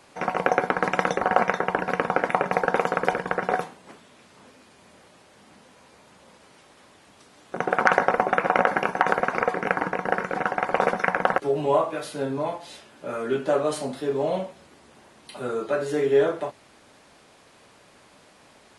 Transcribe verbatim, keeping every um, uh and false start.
Pour moi, personnellement, euh, le tabac sent très bon, euh, pas désagréable.